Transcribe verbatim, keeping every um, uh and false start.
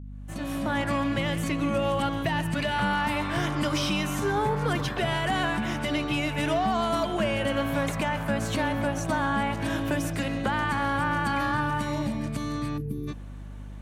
To find romance to grow up fast, but I know she is so much better than to give it all away to the first guy, first try, first lie, first goodbye.